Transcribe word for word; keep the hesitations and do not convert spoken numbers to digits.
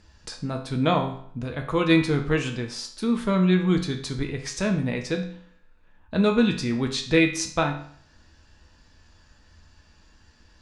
Not to know that according to a prejudice too firmly rooted to be exterminated, a nobility which dates back